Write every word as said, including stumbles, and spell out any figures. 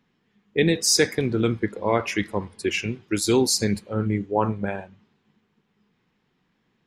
In its second Olympic archery competition, Brazil sent only one man.